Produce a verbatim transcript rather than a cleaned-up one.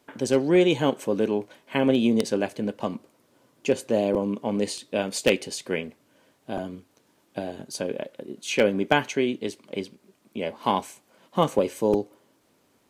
there's a really helpful little how many units are left in the pump just there on, on this um, status screen. Um, uh, so it's showing me battery is, is you know, half halfway full,